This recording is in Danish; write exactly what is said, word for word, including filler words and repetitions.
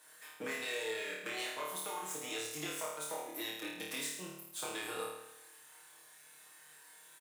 Men, øh, men jeg kan godt forstå det, fordi altså, de der folk, der står ved, ved disken, som det hedder,